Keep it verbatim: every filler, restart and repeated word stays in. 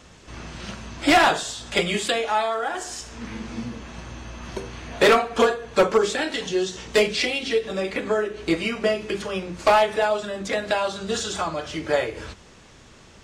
Yes. Can you say I R S? They don't put the percentages, they change it and they convert it. If you make between five thousand and ten thousand, this is how much you pay.